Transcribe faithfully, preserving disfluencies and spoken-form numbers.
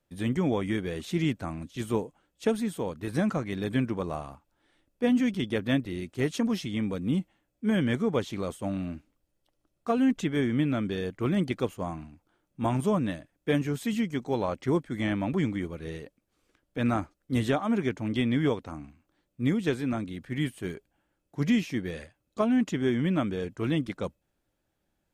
전중워 유배 시리당 지조 첩시소 대전하게 레든두발라 벤주기 갭된디 개침부시 인번니 매매거바시라송 칼룬 티베 유민남베 돌랭기 급수왕 망조네 벤주 시주기 콜라 티오퓨겐 망부용구요바레 베나 니자 아메리카 통계 뉴욕당 뉴저지난기 퓨리스 구디슈베 칼룬 티베 유민남베 돌랭기 급